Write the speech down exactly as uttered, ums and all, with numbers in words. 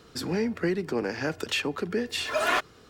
Is Wayne Brady gonna have to choke a bitch?